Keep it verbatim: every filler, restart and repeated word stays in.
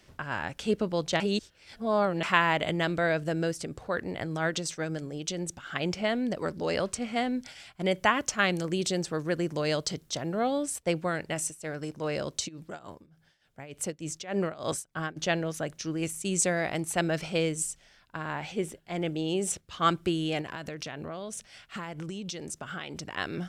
uh, capable generals, had a number of the most important and largest Roman legions behind him that were loyal to him. And at that time, the legions were really loyal to generals. They weren't necessarily loyal to Rome, right? So these generals, um, generals like Julius Caesar and some of his uh, his enemies, Pompey and other generals, had legions behind them